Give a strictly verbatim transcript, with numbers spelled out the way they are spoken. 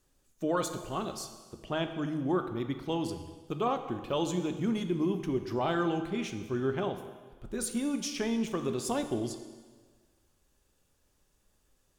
Forest upon us. The plant where you work may be closing. The doctor tells you that you need to move to a drier location for your health. But this huge change for the disciples